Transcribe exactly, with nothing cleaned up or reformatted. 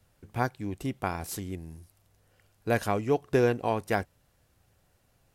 พักอยู่ที่ป่าซีนและเขายกเดินออกจาก